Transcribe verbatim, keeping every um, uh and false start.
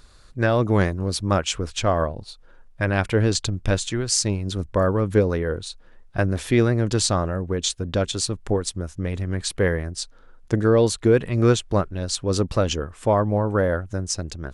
Nell Gwyn was much with Charles, and after his tempestuous scenes with Barbara Villiers, and the feeling of dishonor which the Duchess of Portsmouth made him experience, the girl's good English bluntness was a pleasure far more rare than sentiment.